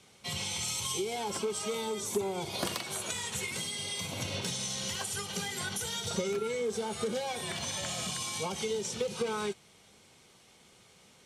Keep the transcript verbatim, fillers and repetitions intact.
Yeah, switch hands to K D's off the hook. Rocking his Smith grind.